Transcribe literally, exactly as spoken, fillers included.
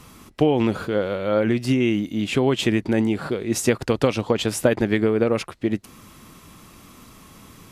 полных э, людей, и еще очередь на них из тех, кто тоже хочет встать на беговую дорожку перед